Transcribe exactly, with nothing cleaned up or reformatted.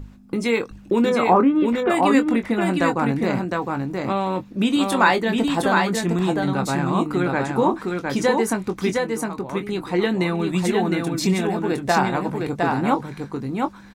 이제 오늘 어린이 오늘 특별기획 브리핑을 한다고 하는데 한다고 하는데 어, 미리 좀 아이들한테 미리 받아놓은 질문이 있는가 봐요. 그걸 가지고 기자 대상 또 기자 대상 또 브리핑이 관련 내용을 위주로 오늘 좀 진행을 해보겠다라고 밝혔거든요. 밝혔거든요.